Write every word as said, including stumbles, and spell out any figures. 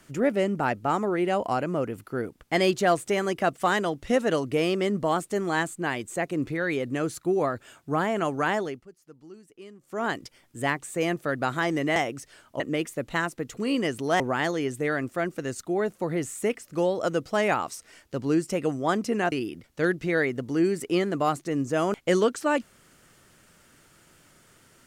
driven by Bomarito Automotive Group. N H L Stanley Cup Final pivotal game in Boston last night. Second period, no score. Ryan O'Reilly puts the Blues in front. Zach Sanford behind the net. It makes the pass between his legs. O'Reilly is there in front for the score for his sixth goal of the playoffs. The Blues take a one to nothing lead. Third period, the Blues in the Boston zone. It looks like